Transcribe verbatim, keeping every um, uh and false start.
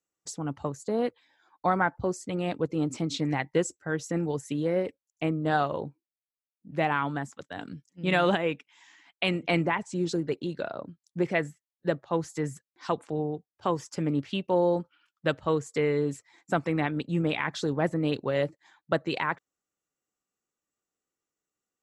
just want to post it? Or am I posting it with the intention that this person will see it and know that I'll mess with them? Mm-hmm. You know, like, and, and that's usually the ego, because the post is helpful post to many people. The post is something that you may actually resonate with, but the act